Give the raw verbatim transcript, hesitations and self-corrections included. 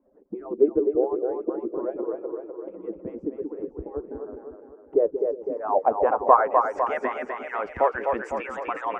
You know, they've been laundering money forever. And it's basically when his partner gets, you know, identified as skimming, you know, his partner's been stealing money on